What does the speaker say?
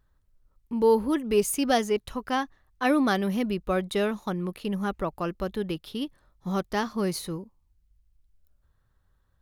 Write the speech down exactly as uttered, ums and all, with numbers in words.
বহুত বেছি বাজেট থকা আৰু মানুহে বিপৰ্যয়ৰ সন্মুখীন হোৱা প্ৰকল্পটো দেখি হতাশ হৈছোঁ।